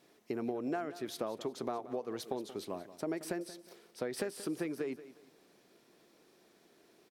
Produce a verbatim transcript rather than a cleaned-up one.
in a more narrative style, talks about what the response was like. Does that make sense? So he says some things that he